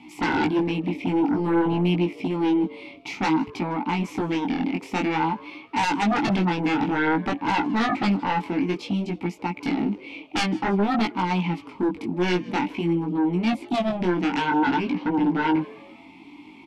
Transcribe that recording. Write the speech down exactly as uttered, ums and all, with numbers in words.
sad, you may be feeling alone, you may be feeling trapped or isolated, et cetera. Uh, I won't undermine that at all, but uh, what I'm trying to offer is a change of perspective and a way that I have coped with that feeling of loneliness, even though there are, right, alhamdulillah,